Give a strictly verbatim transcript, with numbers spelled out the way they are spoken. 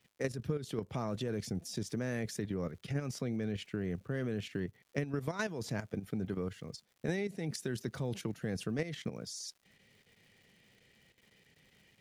as opposed to apologetics and systematics. They do a lot of counseling ministry and prayer ministry, and revivals happen from the devotionalists. And then he thinks there's the cultural transformationalists.